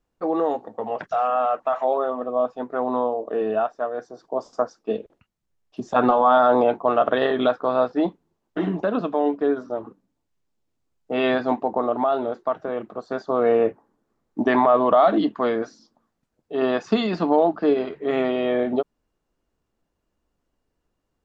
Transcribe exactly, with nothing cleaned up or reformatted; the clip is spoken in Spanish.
Uno, que como está, está joven, ¿verdad? Siempre uno eh, hace a veces cosas que quizás no van eh, con las reglas, cosas así, pero supongo que es, um, es un poco normal, ¿no? Es parte del proceso de, de madurar y pues eh, sí, supongo que eh, yo